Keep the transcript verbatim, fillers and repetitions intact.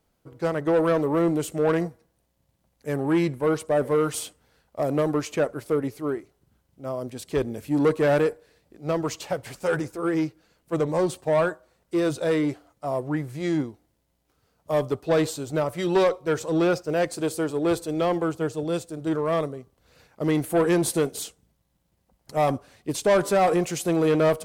I'm going to go around the room this morning and read verse by verse uh, Numbers chapter thirty-three. No, I'm just kidding. If you look at it, Numbers chapter thirty-three, for the most part, is a uh, review of the places. Now, if you look, there's a list in Exodus, there's a list in Numbers, there's a list in Deuteronomy. I mean, for instance, um, it starts out, interestingly enough,